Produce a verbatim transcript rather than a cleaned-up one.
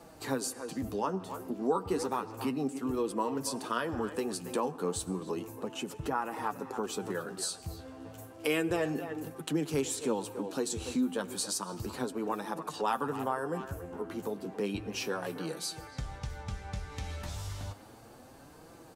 Because, to be blunt, work is about getting through those moments in time where things don't go smoothly, but you've got to have the perseverance. And then communication skills we place a huge emphasis on because we want to have a collaborative environment where people debate and share ideas.